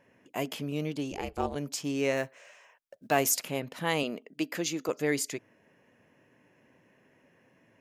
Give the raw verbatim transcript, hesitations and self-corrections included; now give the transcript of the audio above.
a community, a volunteer-based campaign because you've got very strict